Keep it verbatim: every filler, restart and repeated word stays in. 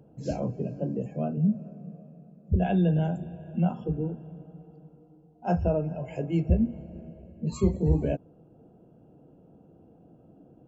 دعوا في أقل أحوالهم، لعلنا نأخذ أثرا أو حديثا نسوقه بأن